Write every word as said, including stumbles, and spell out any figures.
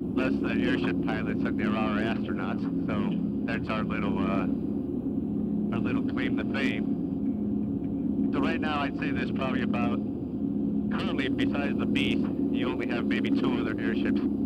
less the airship pilots like there are astronauts. So that's our little, uh, our little claim to fame. So right now I'd say there's probably about, currently besides the Beast, you only have maybe two other airships